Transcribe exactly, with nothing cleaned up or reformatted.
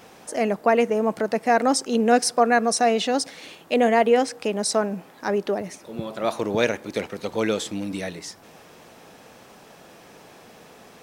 en los cuales debemos protegernos y no exponernos a ellos en horarios que no son habituales. ¿Cómo trabaja Uruguay respecto a los protocolos mundiales?